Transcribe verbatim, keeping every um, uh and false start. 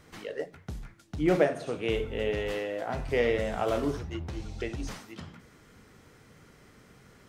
Io penso che eh, anche alla luce dei, dei, degli